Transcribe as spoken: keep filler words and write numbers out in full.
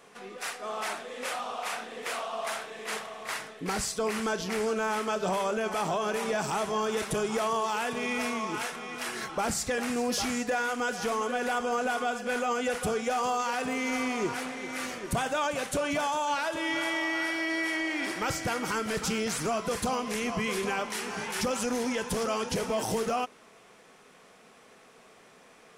مست و مجنونم از حال بهاری هوای تو یا علی، بس که نوشیدم از جام لبالب از ولای تو یا علی، فدای تو یا علی. مستم همه چیز را دوتا میبینم جز روی تو را که با خدا